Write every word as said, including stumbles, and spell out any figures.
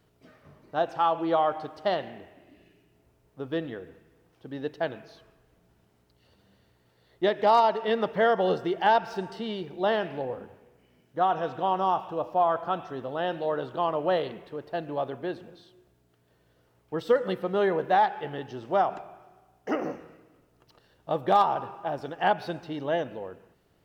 That's how we are to tend the vineyard, to be the tenants. Yet God in the parable is the absentee landlord. God has gone off to a far country. The landlord has gone away to attend to other business. We're certainly familiar with that image as well, of God as an absentee landlord.